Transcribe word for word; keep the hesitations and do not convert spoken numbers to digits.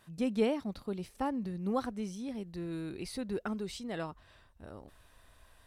guéguerre entre les fans de Noir Désir et, de, et ceux de Indochine. Alors, euh,